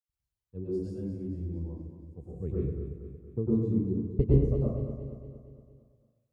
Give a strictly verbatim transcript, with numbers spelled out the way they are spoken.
There was no easy one for free. Go to bit